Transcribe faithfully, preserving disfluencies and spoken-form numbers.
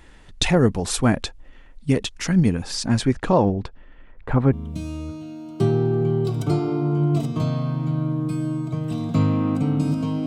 Terrible sweat, yet tremulous as with cold, covered...